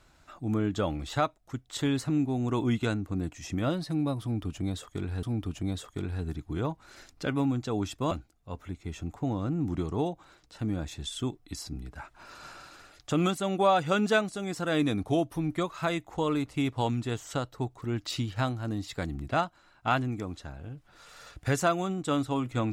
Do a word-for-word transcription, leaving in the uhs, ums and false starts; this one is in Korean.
우물정 샵 구칠삼공으로 의견 보내주시면 생방송 도중에 소개를 해, 도중에 소개를 해드리고요. 짧은 문자 오십 원, 어플리케이션 콩은 무료로 참여하실 수 있습니다. 전문성과 현장성이 살아있는 고품격 하이 퀄리티 범죄 수사 토크를 지향하는 시간입니다. 아는 경찰 배상훈 전 서울경